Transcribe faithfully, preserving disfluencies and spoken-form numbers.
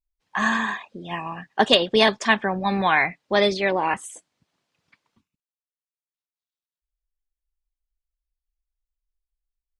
Ah, yeah. Okay, we have time for one more. What is your loss?